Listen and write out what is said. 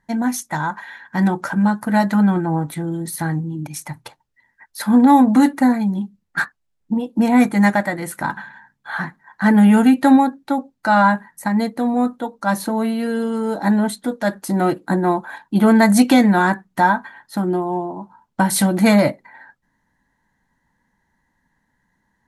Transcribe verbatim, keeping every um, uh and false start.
えましたあの、鎌倉殿のじゅうさんにんでしたっけ？その舞台に、あ、見、見られてなかったですか？はい。あの、頼朝とか、実朝とか、そういう、あの人たちの、あの、いろんな事件のあった、その、場所で、